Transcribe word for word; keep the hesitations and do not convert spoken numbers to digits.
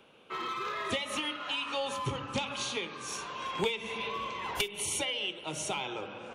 Desert Eagles Productions with Insane Asylum.